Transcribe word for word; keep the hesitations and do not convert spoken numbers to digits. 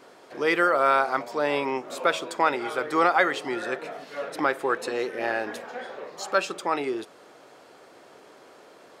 Later, uh, I'm playing Special twenties. I'm doing Irish music. It's my forte, and Special twenty is